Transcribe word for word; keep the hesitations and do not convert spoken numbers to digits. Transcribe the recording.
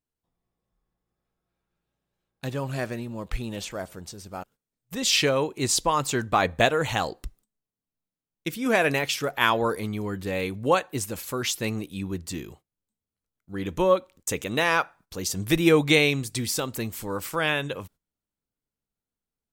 I don't have any more penis references about it. This show is sponsored by BetterHelp. If you had an extra hour in your day, what is the first thing that you would do? Read a book, take a nap, play some video games, do something for a friend.